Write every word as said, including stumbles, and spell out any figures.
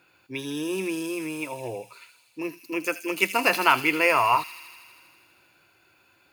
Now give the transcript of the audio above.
มีมีมีโอ้โหมึงมึงจะมึงคิดตั้งแต่สนามบินเลยเหรอ